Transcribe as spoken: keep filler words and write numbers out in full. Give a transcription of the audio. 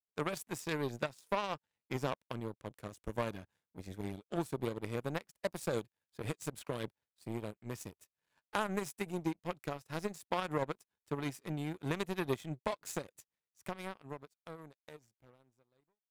The rest of the series thus far is up on your podcast provider, which is where you'll also be able to hear the next episode. So hit subscribe so you don't miss it. And this Digging Deep podcast has inspired Robert to release a new limited edition box set. It's coming out on Robert's own Esperanza label.